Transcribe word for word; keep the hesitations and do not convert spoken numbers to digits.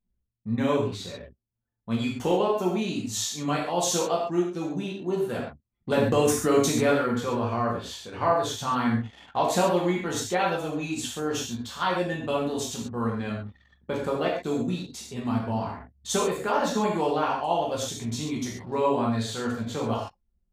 No, he said. When you pull up the weeds, you might also uproot the wheat with them. Let both grow together until the harvest. At harvest time, I'll tell the reapers, gather the weeds first and tie them in bundles to burn them, but collect the wheat in my barn. So if God is going to allow all of us to continue to grow on this earth until the